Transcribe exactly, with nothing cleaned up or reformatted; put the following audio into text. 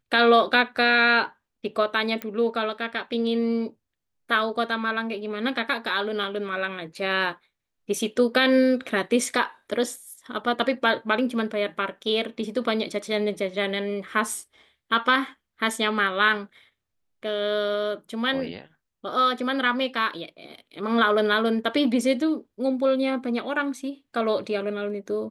Kalau kakak di kotanya dulu, kalau kakak pingin tahu kota Malang kayak gimana, kakak ke alun-alun Malang aja. Di situ kan gratis kak. Terus apa? Tapi pa- paling cuma bayar parkir. Di situ banyak jajanan-jajanan khas apa? Khasnya Malang. Ke cuman Oh iya. oh, oh, cuman rame kak. Ya eh, emang alun-alun. Tapi di situ ngumpulnya banyak orang sih. Kalau di alun-alun itu.